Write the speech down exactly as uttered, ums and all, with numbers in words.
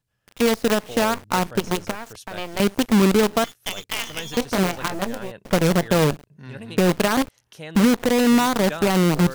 राष्ट्रीय सुरक्षा, आर्थिक विकास અને નૈતિક મૂલ્યો પર આનંદ કર્યો હતો. તે ઉપરાંત યુક્રેનમાં રશિયાની